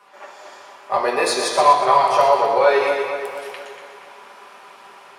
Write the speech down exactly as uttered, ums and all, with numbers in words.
I mean, this is top notch all the way.